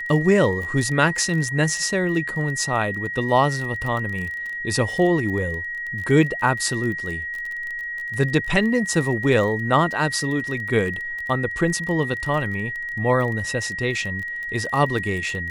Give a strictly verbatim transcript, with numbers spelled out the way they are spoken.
A will whose maxims necessarily coincide with the laws of autonomy is a holy will, good absolutely. The dependence of a will not absolutely good on the principle of autonomy, moral necessitation, is obligation.